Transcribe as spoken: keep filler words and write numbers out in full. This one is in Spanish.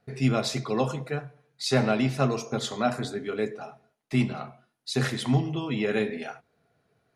En la perspectiva psicológica se analiza los personajes de Violeta, Tina, Segismundo y Heredia.